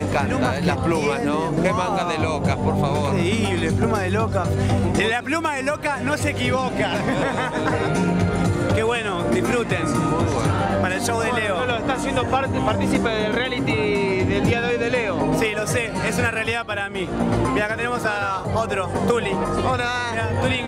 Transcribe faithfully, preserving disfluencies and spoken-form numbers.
Me encanta, las plumas, ¿no? Qué manga de locas, por favor. Increíble, pluma de loca. La pluma de loca no se equivoca. Qué bueno, disfruten. Muy bueno. Para el show de Leo. Bueno, está siendo parte, partícipe del reality del día de hoy de Leo. Sí, lo sé, es una realidad para mí. Mira, acá tenemos a otro, Tuli. Hola. Mira, Tuli.